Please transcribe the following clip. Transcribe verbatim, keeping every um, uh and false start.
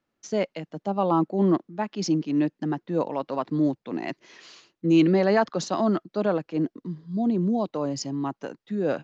Se, että tavallaan kun väkisinkin nyt nämä työolot ovat muuttuneet, niin meillä jatkossa on todellakin monimuotoisemmat työ